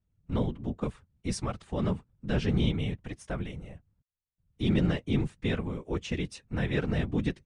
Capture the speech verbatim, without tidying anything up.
ноутбуков и смартфонов даже не имеют представления. Именно им в первую очередь, наверное, будет